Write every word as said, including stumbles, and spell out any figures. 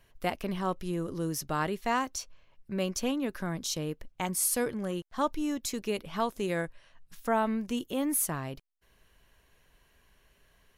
that can help you lose body fat, maintain your current shape, and certainly help you to get healthier from the inside.